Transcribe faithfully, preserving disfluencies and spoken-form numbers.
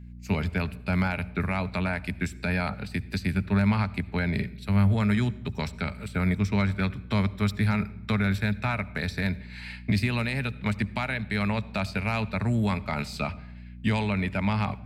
suositeltu tai määrätty rautalääkitystä ja sitten siitä tulee mahakipuja, niin se on vähän huono juttu, koska se on niin kuin suositeltu toivottavasti ihan todelliseen tarpeeseen. Niin silloin ehdottomasti parempi on ottaa se rauta ruuan kanssa, jolloin niitä maha